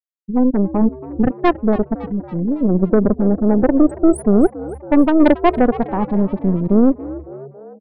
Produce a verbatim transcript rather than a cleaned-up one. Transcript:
dan tentang berkat dari ketaatan, yang juga bersama-sama berdiskusi tentang berkat dari ketaatan itu sendiri,